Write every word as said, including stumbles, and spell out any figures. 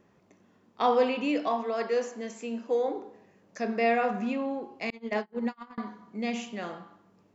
Our Lady of Lourdes Nursing Home Canberra View and Laguna National